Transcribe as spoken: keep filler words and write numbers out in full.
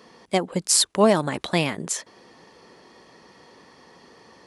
that would spoil my plans.